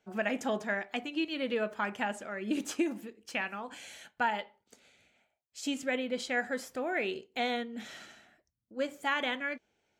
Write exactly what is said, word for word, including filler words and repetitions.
But I told her, I think you need to do a podcast or a YouTube channel. But she's ready to share her story. And with that energy,